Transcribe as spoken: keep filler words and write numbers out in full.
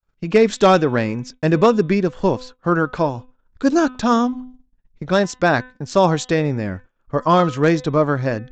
He gave Star the reins, and above the beat of hoofs heard her call, "Good luck, Tom!" He glanced back and saw her standing there, her arms raised above her head,